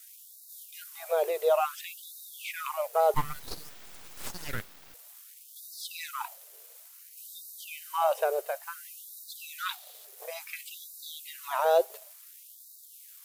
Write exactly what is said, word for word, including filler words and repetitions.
احتمال دراسة الشهر القادم سيرة سيرة سنتكلم سيرة في كتاب المعاد